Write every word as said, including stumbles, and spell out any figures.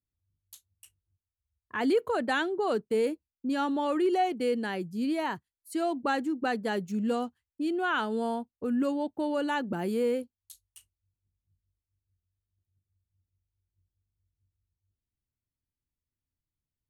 Aliko Dangote ni ọmọ orílẹ̀-èdè Nàìjíríà tí ó gbajúgbajà jùlọ nínú àwọn olówókówò lágbàáyé.